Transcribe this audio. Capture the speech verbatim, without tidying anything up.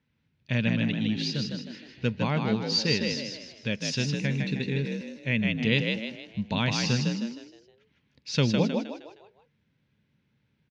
Adam and Eve sinned. The Bible says that sin came into the earth and death by sin. So what